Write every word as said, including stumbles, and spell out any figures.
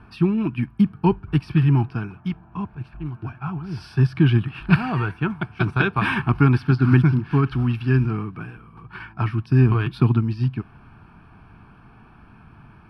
du hip-hop expérimental. Hip-hop expérimental. Ouais. Ah ouais. C'est ce que j'ai lu. Ah bah tiens, je ne savais pas. Un peu un espèce de melting pot où ils viennent euh, bah, euh, ajouter euh, ouais. toutes sortes de musique.